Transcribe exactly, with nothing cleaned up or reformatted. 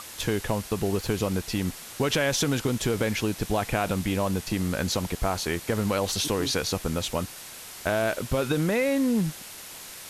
too comfortable with who's on the team, which I assume is going to eventually lead to Black Adam being on the team in some capacity, given what else the story sets up in this one. Uh, but the main